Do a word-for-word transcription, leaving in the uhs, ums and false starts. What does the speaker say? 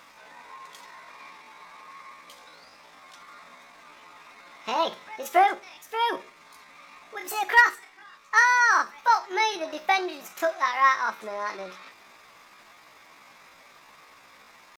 Hey, it's through! It's through! Whips it across! Oh, fuck me, the defender just took that right off me, that did.